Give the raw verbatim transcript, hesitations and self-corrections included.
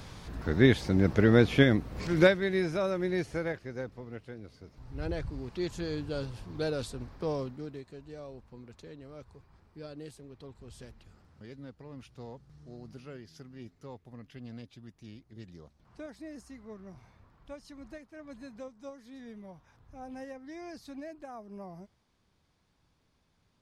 Ništa, ne primećujem. Ne bi ni znao da mi niste rekli da je pomračenje sad. Na nekog utiče, da gledao sam to ljudi kad ja ovo pomračenje ovako, ja nisam ga toliko osjetio. Jedno je problem što u državi Srbiji to pomračenje neće biti vidljivo. To još nije sigurno. To ćemo tek trebati da doživimo. A najavljivali su nedavno.